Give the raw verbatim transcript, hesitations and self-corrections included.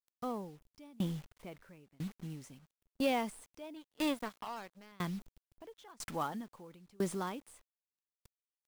"Oh, Denny," said Craven, musing. "Yes, Denny is a hard man, but a just one according to his lights."